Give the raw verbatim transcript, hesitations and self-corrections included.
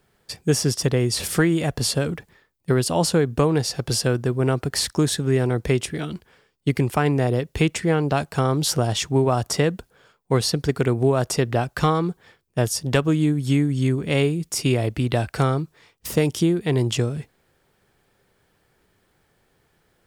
This is today's free episode. There was also a bonus episode that went up exclusively on our Patreon. You can find that at patreon.com slash wuatib, or simply go to wuatib dot com. That's W U U A T I B dot com. Thank you and enjoy.